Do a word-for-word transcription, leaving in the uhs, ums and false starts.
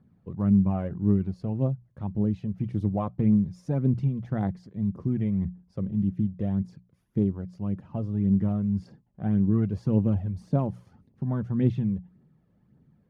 run by Rui da Silva. Compilation features a whopping seventeen tracks, including some indie feed dance favorites like Husley and Guns and Rui da Silva himself. For more information,